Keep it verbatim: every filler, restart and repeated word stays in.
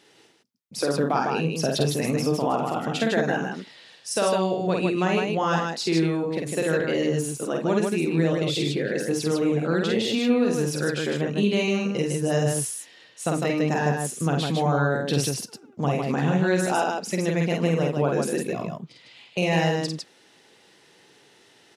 serve their body, such as things with a lot of fluff and sugar in them. So what you might want to consider is, like, what is the real issue here? Is this really an urge issue? Is this urge-driven eating? Is this something that's much more just like my hunger is up significantly? Like, what is the deal? And